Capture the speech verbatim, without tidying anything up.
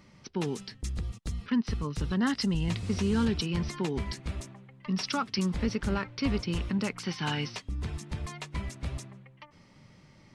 Sport. Principles of anatomy and physiology in sport. Instructing physical activity and exercise.